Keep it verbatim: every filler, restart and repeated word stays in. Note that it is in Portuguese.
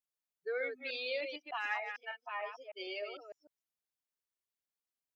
Dormiu de tarde na paz de Deus.